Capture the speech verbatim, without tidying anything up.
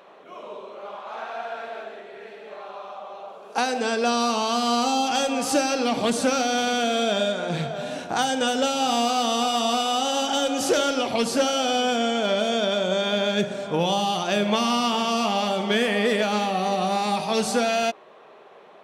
أنا لا أنسى الحسين، أنا لا أنسى الحسين وإمامي يا حسين.